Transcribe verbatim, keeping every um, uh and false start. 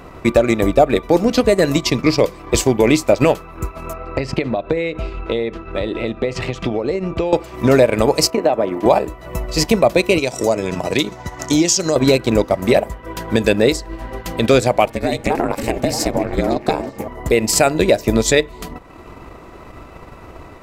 evitar lo inevitable. Por mucho que hayan dicho incluso exfutbolistas, no. Es que Mbappé, eh, el, el P S G estuvo lento, no le renovó. Es que daba igual. Si es que Mbappé quería jugar en el Madrid y eso no había quien lo cambiara. ¿Me entendéis? Entonces, a partir de ahí, claro, la gente se volvió loca pensando y haciéndose